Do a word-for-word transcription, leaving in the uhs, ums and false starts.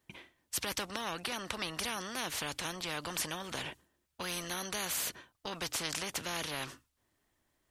sprätt upp magen på min granne för att han ljög om sin ålder. Och innan dess, och betydligt värre,